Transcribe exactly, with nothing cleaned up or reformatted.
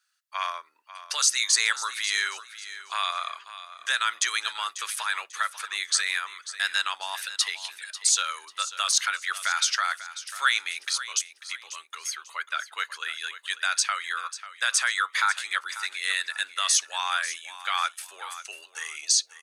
Um, plus the exam review, uh, then I'm doing a month of final prep for the exam, and then I'm off and taking it. So th- that's kind of your fast track framing, because most people don't go through quite that quickly. Like you, that's how you're that's how you're packing everything in, and thus why you've got four full days